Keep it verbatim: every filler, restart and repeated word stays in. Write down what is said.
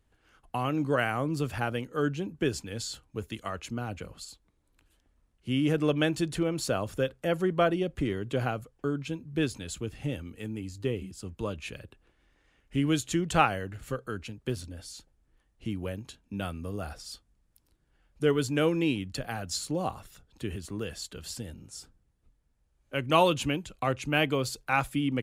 on grounds of having urgent business with the Archmagos. He had lamented to himself that everybody appeared to have urgent business with him in these days of bloodshed. He was too tired for urgent business. He went none the less. There was no need to add sloth to his list of sins. Acknowledgement, Archmagos Aphi